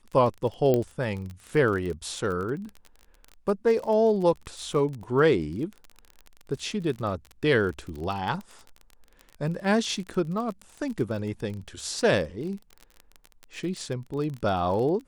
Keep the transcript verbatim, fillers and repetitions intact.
thought the whole thing very absurd, but they all looked so grave that she did not dare to laugh, and as she could not think of anything to say, she simply bowed